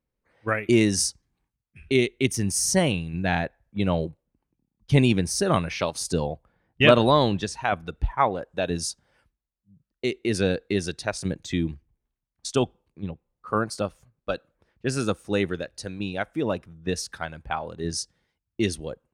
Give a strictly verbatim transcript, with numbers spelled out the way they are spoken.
right, is it, it's insane that, you know, can even sit on a shelf still, yep. let alone just have the palate that is is a is a testament to still, you know, current stuff, but this is a flavor that to me, I feel like this kind of palate is is what